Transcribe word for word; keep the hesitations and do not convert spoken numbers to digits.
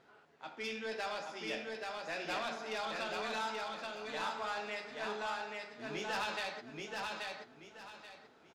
අපීල්ුවේ දවස් සීයක් දැන් දවස් සීය අවසන් වෙලා අවසන් වෙලා යාපාලනේ නිදහස නිදහස නිදහස